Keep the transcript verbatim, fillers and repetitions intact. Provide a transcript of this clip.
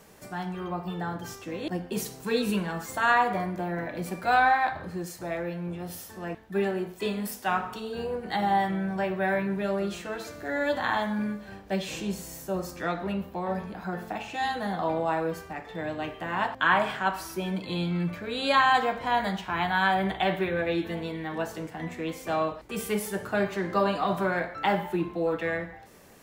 when you're walking down the street, like it's freezing outside and there is a girl who's wearing just like really thin stocking and like wearing really short skirt, and like she's so struggling for her fashion, and oh, I respect her like that. I have seen in Korea, Japan and China and everywhere, even in the Western countries, so this is the culture going over every border.